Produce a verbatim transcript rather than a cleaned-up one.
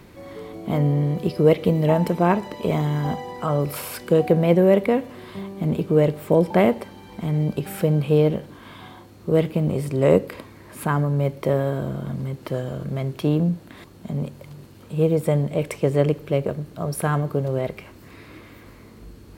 En ik werk in de ruimtevaart ja, als keukenmedewerker en ik werk voltijd. En ik vind hier werken is leuk, samen met, uh, met uh, mijn team. En hier is een echt gezellig plek om, om samen te kunnen werken.